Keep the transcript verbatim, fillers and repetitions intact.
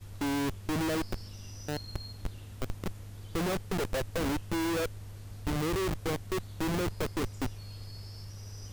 तो मैं बताता हूँ कि मेरे